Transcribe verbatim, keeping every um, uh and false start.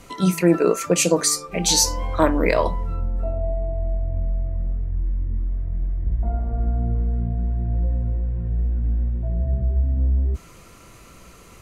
E three booth, which looks just unreal.